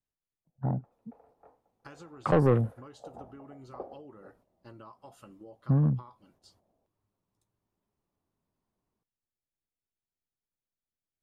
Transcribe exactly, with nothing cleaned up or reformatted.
As a result, oh, most of the buildings are older and are often walk-up mm. apartments.